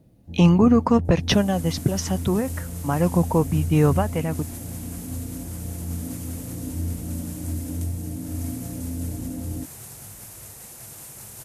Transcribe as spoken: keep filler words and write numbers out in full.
Inguruko pertsona desplazatuek Marokoko bideo bat erakutsi